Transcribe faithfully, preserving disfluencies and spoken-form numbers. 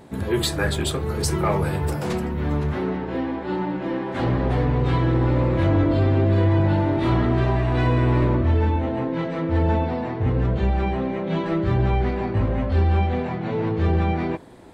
Yksinäisyys on kaikista kauheinta.